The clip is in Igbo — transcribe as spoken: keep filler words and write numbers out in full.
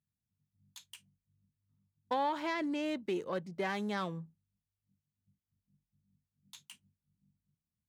ọhịa n'ebe ọdịda anyanwụ